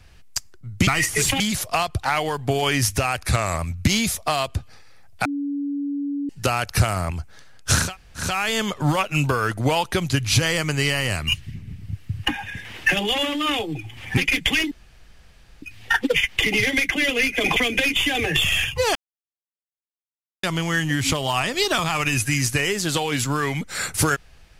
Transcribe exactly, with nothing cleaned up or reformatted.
Be- nice beef up our boys dot com. beef up dot com. Ch- Chaim Ruttenberg, welcome to J M in the A M. Hello, hello. Can, please, can you hear me clearly? I'm from Beit Shemesh. Yeah. I mean, we're in Yerushalayim. You know how it is these days. There's always room for